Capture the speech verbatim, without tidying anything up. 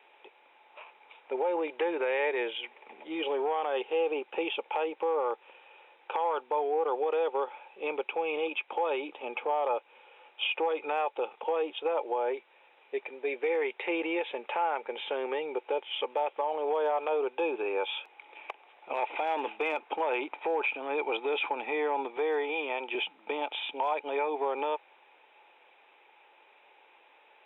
The way we do that is usually run a heavy piece of paper or cardboard or whatever in between each plate and try to straighten out the plates that way. It can be very tedious and time consuming, but that's about the only way I know to do this. Well, I found the bent plate. Fortunately, it was this one here on the very end, just bent slightly over enough